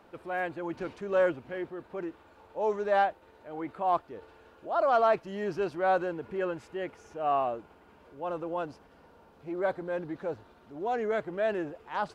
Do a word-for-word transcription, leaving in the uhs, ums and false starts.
the flange, and we took two layers of paper, put it over that, and we caulked it. Why do I like to use this rather than the peel and sticks? Uh, one of the ones he recommended, because the one he recommended is asphalt.